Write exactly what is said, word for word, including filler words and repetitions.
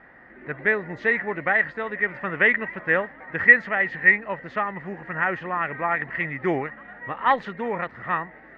Dat beeld moet zeker worden bijgesteld. Ik heb het van de week nog verteld. De grenswijziging of de samenvoeging van Huizen, Laren, Blarikum ging niet door. Maar als het door had gegaan,